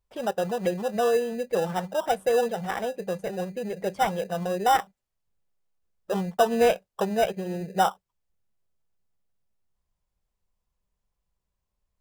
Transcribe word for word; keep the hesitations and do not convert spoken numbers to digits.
khi mà Tớ đến một nơi như kiểu Hàn Quốc hay Seoul chẳng hạn ấy, thì Tớ sẽ muốn tìm những cái trải nghiệm nó mới lạ. Ừ, công nghệ, công nghệ thì đó.